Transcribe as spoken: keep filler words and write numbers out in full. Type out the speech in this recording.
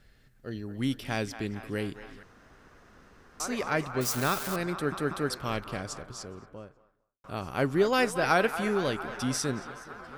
Or your week has been great. Honestly, I was not planning to record this podcast episode, but uh, I realized that I had a few like decent